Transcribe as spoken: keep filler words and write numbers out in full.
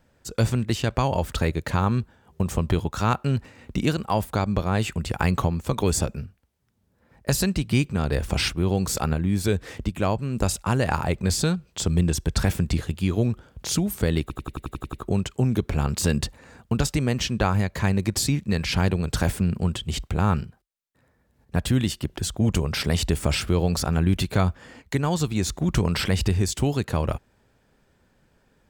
öffentlicher Bauaufträge kamen und von Bürokraten, die ihren Aufgabenbereich und ihr Einkommen vergrößerten. Es sind die Gegner der Verschwörungsanalyse, die glauben, dass alle Ereignisse, zumindest betreffend die Regierung, zufällig und ungeplant sind und dass die Menschen daher keine gezielten Entscheidungen treffen und nicht planen. Natürlich gibt es gute und schlechte Verschwörungsanalytiker, genauso wie es gute und schlechte Historiker oder